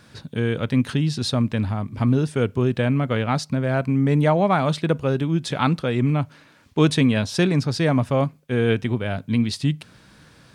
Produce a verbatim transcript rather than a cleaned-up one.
øh, og den krise, som den har, har medført både i Danmark og i resten af verden. Men jeg overvejer også lidt at brede det ud til andre emner. Både ting, jeg selv interesserer mig for. Øh, det kunne være lingvistik.